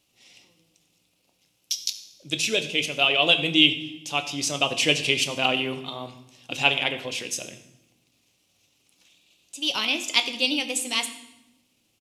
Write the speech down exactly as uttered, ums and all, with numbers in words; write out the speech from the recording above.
The true educational value, I'll let Mindy talk to you some about the true educational value um, of having agriculture at Southern. To be honest, at the beginning of this semester,